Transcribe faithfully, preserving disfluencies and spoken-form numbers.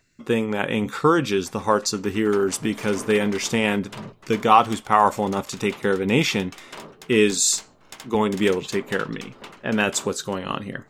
thing that encourages the hearts of the hearers because they understand the God who's powerful enough to take care of a nation is going to be able to take care of me. And that's what's going on here.